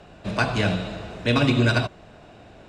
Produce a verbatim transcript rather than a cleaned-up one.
tempat yang memang digunakan